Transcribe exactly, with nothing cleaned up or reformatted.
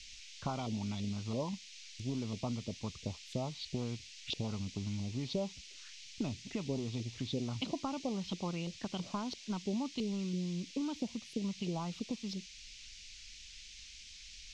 Χαρά μου να είμαι εδώ. Δούλευα πάντα τα podcast σας και χαίρομαι που είμαι μαζί σας. Ναι, τι απορίες έχεις, Χρυσέλα? Έχω πάρα πολλές απορίες. Καταρχάς, να πούμε ότι είμαστε αυτή τη στιγμή στη live και συζητάμε